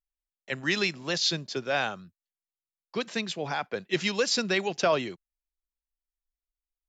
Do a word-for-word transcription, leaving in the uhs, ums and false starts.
and really listen to them, good things will happen. If you listen, they will tell you.